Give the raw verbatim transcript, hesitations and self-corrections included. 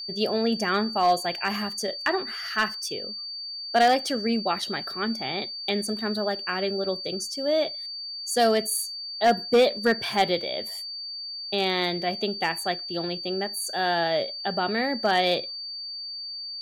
The only downfall is like I have to, I don't have to, but I like to rewatch my content, and sometimes I like adding little things to it. So it's a bit repetitive. And I think that's like the only thing that's uh, a bummer, but